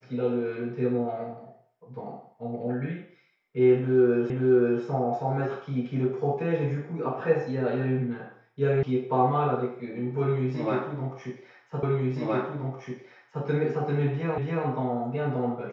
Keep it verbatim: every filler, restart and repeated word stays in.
qu'il a le le démon en dans en en lui et le le son son maître qui qui le protège et du coup après il y a il y a une il y a une qui est pas mal avec une bonne musique et Ouais, tout donc tu ça bonne musique et ouais. tout donc tu ça te met ça te met bien bien dans bien dans le